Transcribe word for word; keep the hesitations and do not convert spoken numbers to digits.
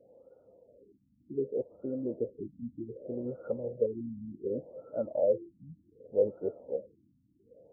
It is extremely difficult to receive from a very new age and also very graceful.